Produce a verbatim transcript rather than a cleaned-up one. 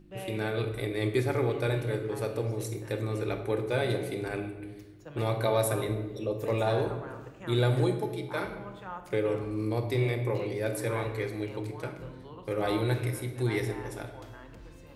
Al final en- empieza a rebotar entre los átomos internos de la puerta y al final no acaba saliendo del otro lado. Y la muy poquita, pero no tiene probabilidad cero, aunque es muy poquita, pero hay una que sí pudiese pasar.